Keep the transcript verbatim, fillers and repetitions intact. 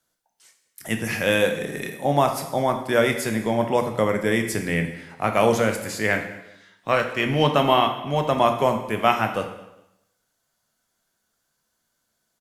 Et, eh, omat, omat ja itse, niin kuin omat luokkakaverit ja itse, niin aika useasti siihen laitettiin muutama, muutama kontti vähän tot,